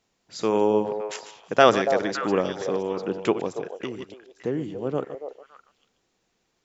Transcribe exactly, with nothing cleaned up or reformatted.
So that time I was in a Catholic school lah. So the joke was that, hey, Terry, why not